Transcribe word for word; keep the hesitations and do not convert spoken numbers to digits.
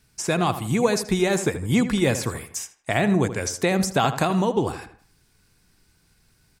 Send off U S P S and U P S rates. And with the Stamps dot com mobile app.